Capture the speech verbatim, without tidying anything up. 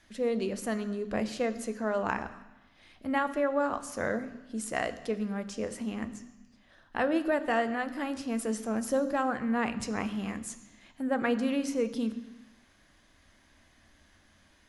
opportunity of sending you by ship to Carlisle. And now farewell, sir, he said, giving Artios' hand. I regret that an unkind chance has thrown so gallant a knight into my hands, and that my duty to the king